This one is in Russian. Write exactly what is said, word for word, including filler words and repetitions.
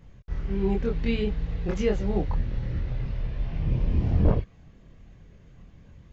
Не тупи. Где звук?